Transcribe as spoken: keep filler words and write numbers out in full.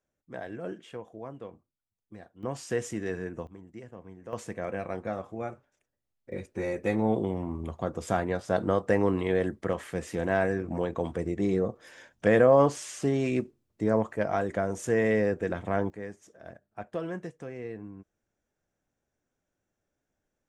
Mira, el LOL llevo jugando, mira, no sé si desde el dos mil diez, dos mil doce que habré arrancado a jugar. Este, tengo un- unos cuantos años, o sea, no tengo un nivel profesional muy competitivo, pero sí, digamos que alcancé de las rankeds. eh, Actualmente estoy en